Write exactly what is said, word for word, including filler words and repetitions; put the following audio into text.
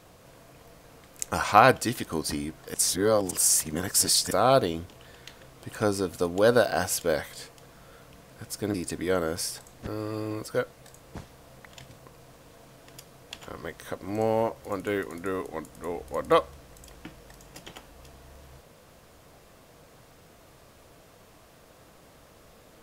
a hard difficulty. It's real Simex is starting because of the weather aspect. That's going to be, to be honest. Uh, let's go. I'll make a couple more. One, do, one, do, one, do, one, do.